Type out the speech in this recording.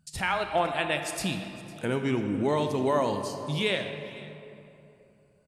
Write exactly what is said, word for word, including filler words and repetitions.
talent on N X T. And it'll be the worlds of worlds. Yeah.